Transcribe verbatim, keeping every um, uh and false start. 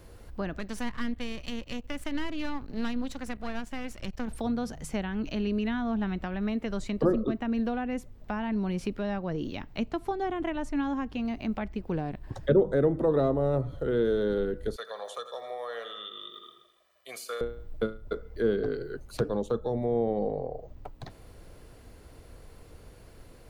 Bueno, pues entonces ante eh, este escenario no hay mucho que se pueda hacer. Estos fondos serán eliminados, lamentablemente, doscientos cincuenta mil dólares para el municipio de Aguadilla. ¿Estos fondos eran relacionados a quién en particular? Era, era un programa eh, que se conoce como el eh, se conoce como